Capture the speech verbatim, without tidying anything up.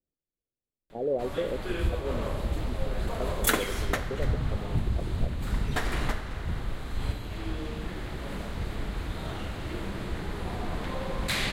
Palo Alto es el barrio más de la de esta municipalidad.